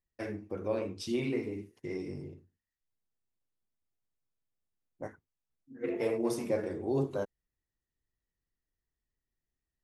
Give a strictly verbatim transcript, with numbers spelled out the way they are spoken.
en, perdón, en Chile, qué, qué música te gusta.